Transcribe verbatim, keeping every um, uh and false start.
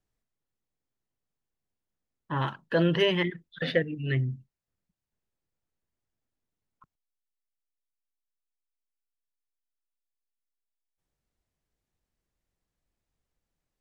हाँ, कंधे हैं पर शरीर नहीं।